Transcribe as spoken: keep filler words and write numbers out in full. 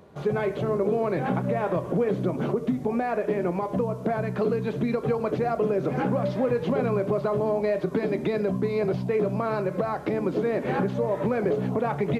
Tonight, turn the morning, I gather wisdom with deeper matter in them. My thought pattern collision speed up your metabolism. Rush with adrenaline, plus how long has it been again to be in a state of mind that rock him is in. It's all blemish, but I can get